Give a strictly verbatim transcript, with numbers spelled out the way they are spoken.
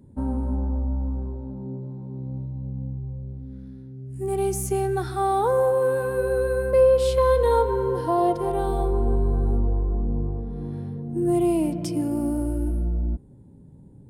Nrisimham Vishanam Bhadram Mrityu